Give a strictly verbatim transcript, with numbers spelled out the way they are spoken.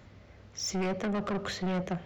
света вокруг света